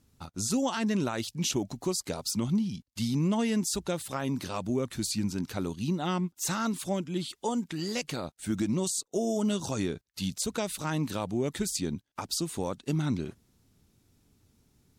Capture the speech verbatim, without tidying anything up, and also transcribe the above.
So einen leichten Schokokuss gab's noch nie. Die neuen zuckerfreien Grabauer Küsschen sind kalorienarm, zahnfreundlich und lecker für Genuss ohne Reue. Die zuckerfreien Grabauer Küsschen, ab sofort im Handel.